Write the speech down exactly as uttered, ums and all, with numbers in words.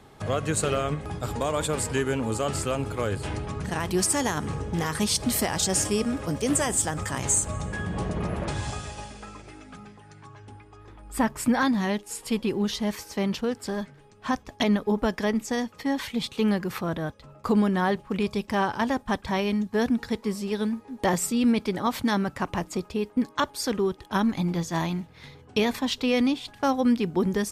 Radio Salam, Akhbar Aschersleben und Salzlandkreis. Radio Salam, Nachrichten für Aschersleben und den Salzlandkreis. Sachsen-Anhalts C D U-Chef Sven Schulze hat eine Obergrenze für Flüchtlinge gefordert. Kommunalpolitiker aller Parteien würden kritisieren, dass sie mit den Aufnahmekapazitäten absolut am Ende seien. Er verstehe nicht, warum die Bundes-